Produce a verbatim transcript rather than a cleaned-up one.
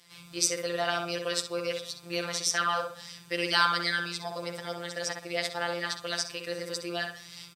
y se celebrarán miércoles, jueves, viernes y sábado, pero ya mañana mismo comienzan algunas de las actividades paralelas con las que Crece Festival